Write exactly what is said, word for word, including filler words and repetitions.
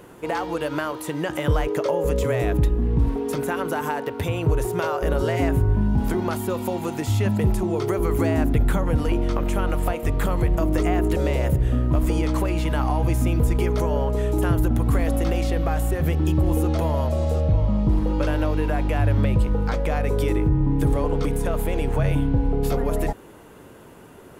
I would amount to nothing like an overdraft. Sometimes I hide the pain with a smile and a laugh. Threw myself over the ship into a river raft, and currently I'm trying to fight the current of the aftermath of the equation I always seem to get wrong. Times the procrastination by seven equals a bomb. But I know that I gotta make it, I gotta get it. The road will be tough anyway, so what's the